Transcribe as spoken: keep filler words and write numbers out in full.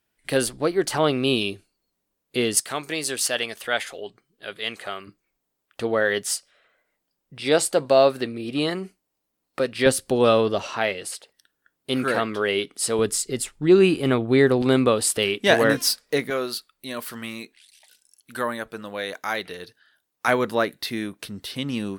Because what you're telling me is companies are setting a threshold of income to where it's just above the median, but just below the highest income Correct. Rate. So it's it's really in a weird limbo state. Yeah, where and it's it goes, you know, for me, growing up in the way I did, I would like to continue